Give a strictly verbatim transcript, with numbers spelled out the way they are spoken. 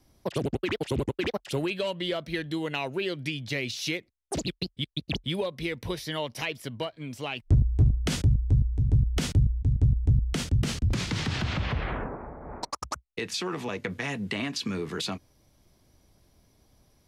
So we gonna be up here doing our real D J shit. You, you, you up here pushing all types of buttons like... It's sort of like a bad dance move or something.